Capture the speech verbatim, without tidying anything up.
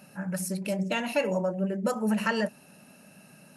بس كانت يعني حلوة برضو اللي اتبقوا في الحلة.